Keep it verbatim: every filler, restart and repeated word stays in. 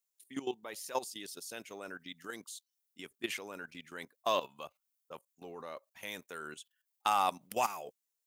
fueled by Celsius Essential Energy Drinks, the official energy drink of the Florida Panthers. Um, wow.